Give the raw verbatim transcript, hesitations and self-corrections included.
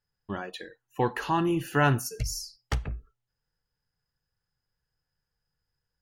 writer for Connie Francis.